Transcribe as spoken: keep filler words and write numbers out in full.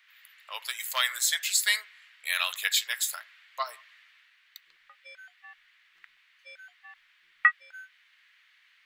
I hope that you find this interesting, and I'll catch you next time. Bye.